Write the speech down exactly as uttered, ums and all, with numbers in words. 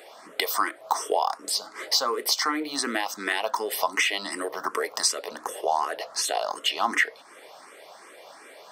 different quads. So it's trying to use a mathematical function in order to break this up into quad-style geometry.